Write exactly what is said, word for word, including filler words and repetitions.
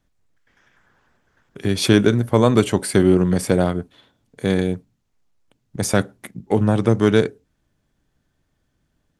E, şeylerini falan da çok seviyorum mesela abi. E, Mesela onlarda böyle